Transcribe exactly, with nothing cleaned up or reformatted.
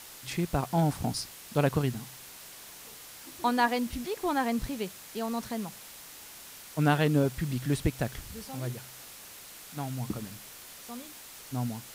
tués par an en France, dans la corrida. En arène publique ou en arène privée et en entraînement? En arène publique, le spectacle, on va dire. Non, moins quand même. cent mille? Non, moins.